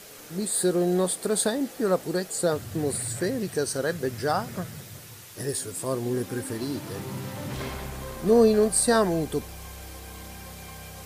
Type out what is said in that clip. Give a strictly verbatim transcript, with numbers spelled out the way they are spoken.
Vissero il nostro esempio, la purezza atmosferica sarebbe già le sue formule preferite. Noi non siamo utopisti.